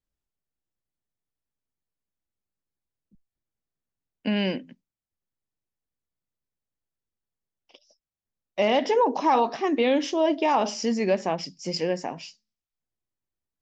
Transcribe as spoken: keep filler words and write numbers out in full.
嗯，哎，这么快？我看别人说要十几个小时、几十个小时。